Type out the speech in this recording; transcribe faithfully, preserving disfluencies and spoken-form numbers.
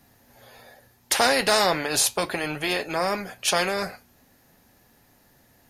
Tai Dam is spoken in Vietnam, China,